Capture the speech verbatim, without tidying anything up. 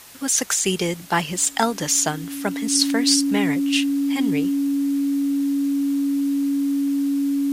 He was succeeded by his eldest son from his first marriage, Henry.